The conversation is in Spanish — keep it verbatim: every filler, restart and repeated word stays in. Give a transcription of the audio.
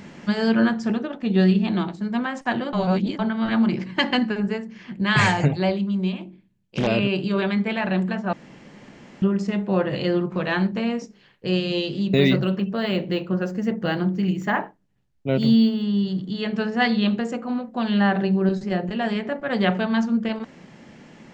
No me dio duro en absoluto porque yo dije, no, es un tema de salud, oye, no me voy a morir. Entonces, nada, la eliminé Claro. eh, y obviamente la he reemplazado dulce por edulcorantes eh, y Qué pues bien, otro tipo de, de cosas que se puedan utilizar. claro. Y, y entonces allí empecé como con la rigurosidad de la dieta, pero ya fue más un tema